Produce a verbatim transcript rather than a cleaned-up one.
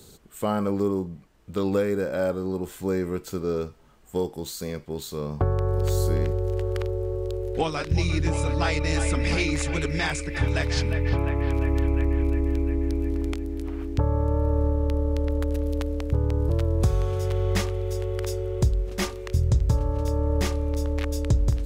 find a little delay to add a little flavor to the vocal sample. So let's see. All I need is a light and some haze with a master collection.